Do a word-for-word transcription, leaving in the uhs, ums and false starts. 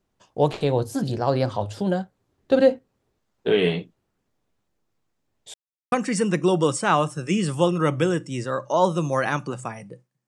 我给我自己捞点好处呢，对不对？对。Countries in the Global South, these vulnerabilities are all the more amplified.